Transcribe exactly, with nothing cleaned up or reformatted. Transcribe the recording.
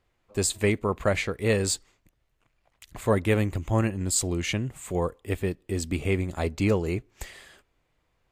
this vapor pressure is for a given component in the solution, for if it is behaving ideally.